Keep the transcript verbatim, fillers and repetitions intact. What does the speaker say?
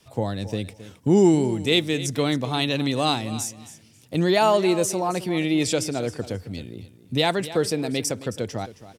popcorn and think, ooh, David's going behind enemy lines. In reality, the Solana community is just another crypto community. The average person that makes up crypto tribe